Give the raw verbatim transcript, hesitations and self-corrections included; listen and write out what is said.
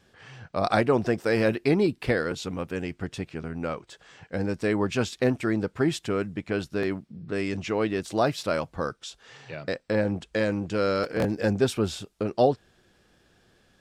Uh, I don't think they had any charism of any particular note, and that they were just entering the priesthood because they they enjoyed its lifestyle perks. Yeah. And and uh, and and this was an ultimate